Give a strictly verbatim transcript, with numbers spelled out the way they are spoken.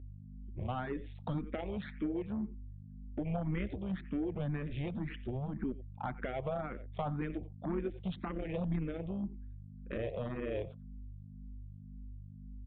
Mas quando está no estúdio, o momento do estúdio, a energia do estúdio, acaba fazendo coisas que estavam germinando é, é,